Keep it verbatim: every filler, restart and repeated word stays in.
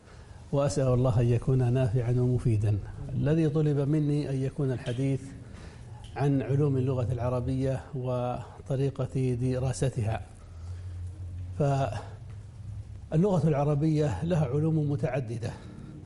وأسأل الله أن يكون نافعا ومفيدا. الذي طلب مني أن يكون الحديث عن علوم اللغة العربية وطريقة دراستها. فاللغة العربية لها علوم متعددة،